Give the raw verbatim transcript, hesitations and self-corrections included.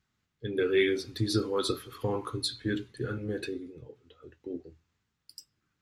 In der Regel sind diese Häuser für Frauen konzipiert, die einen mehrtägigen Aufenthalt buchen.